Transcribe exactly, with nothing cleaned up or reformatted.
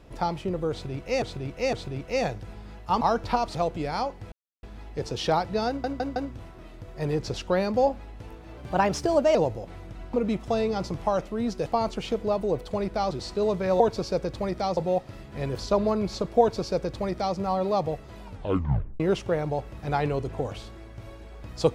Tom's University and and and our tops help you out. It's a shotgun and it's a scramble, but I'm still available. I'm going to be playing on some par threes. The sponsorship level of twenty thousand dollars is still available. Supports us at the twenty thousand dollars level, and if someone supports us at the twenty thousand dollars level, I know your scramble and I know the course. So